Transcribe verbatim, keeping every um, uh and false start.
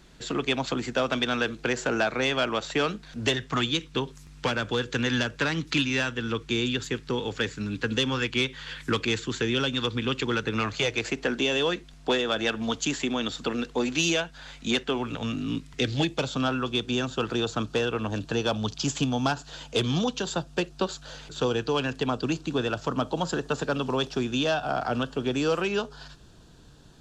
Eso es lo que hemos solicitado también a la empresa, la reevaluación del proyecto para poder tener la tranquilidad de lo que ellos, cierto, ofrecen. Entendemos de que lo que sucedió el año dos mil ocho con la tecnología que existe al día de hoy puede variar muchísimo, y nosotros hoy día, y esto un, un, es muy personal lo que pienso, el río San Pedro nos entrega muchísimo más en muchos aspectos, sobre todo en el tema turístico y de la forma como se le está sacando provecho hoy día a, a nuestro querido río.